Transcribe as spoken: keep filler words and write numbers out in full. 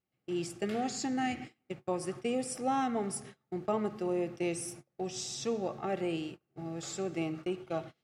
īstenošanai ir pozitīvs lēmums, un pamatojoties uz šo arī šodien tika